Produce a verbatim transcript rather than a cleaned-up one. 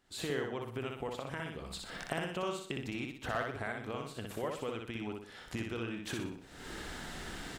here would have been, of course, on handguns. And it does indeed target handguns in force, whether it be with the ability to